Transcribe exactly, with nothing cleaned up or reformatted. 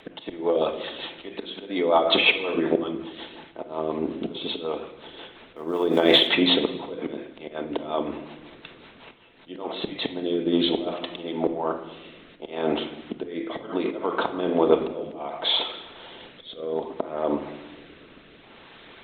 to uh, get this video out to show everyone. Um, this is a, a really nice piece of equipment, and um, you don't see too many of these left anymore, and they hardly ever come in with a bell box. So um,